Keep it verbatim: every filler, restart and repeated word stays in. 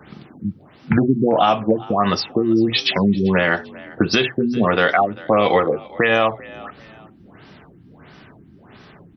visible objects on the stage changing their position or their alpha or their scale.